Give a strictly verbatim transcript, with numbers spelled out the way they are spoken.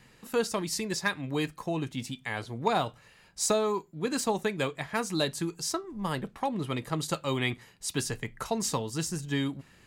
First time we've seen this happen with Call of Duty as well. So, with this whole thing though, it has led to some minor problems when it comes to owning specific consoles. This is to do